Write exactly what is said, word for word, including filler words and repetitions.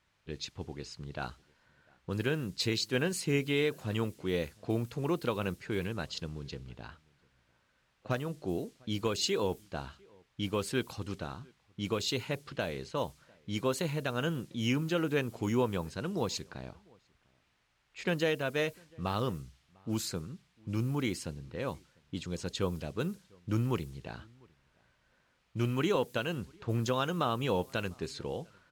짚어보겠습니다. 오늘은 제시되는 세 개의 관용구에 공통으로 들어가는 표현을 맞히는 문제입니다. 관용구 이것이 없다, 이것을 거두다, 이것이 해프다에서 이것에 해당하는 이음절로 된 고유어 명사는 무엇일까요? 출연자의 답에 마음, 웃음, 눈물이 있었는데요. 이 중에서 정답은 눈물입니다. 눈물이 없다는 동정하는 마음이 없다는 뜻으로